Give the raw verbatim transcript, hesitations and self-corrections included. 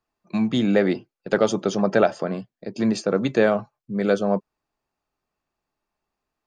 mobiillevi ja ta kasutas oma telefoni, et lindistada video, milles oma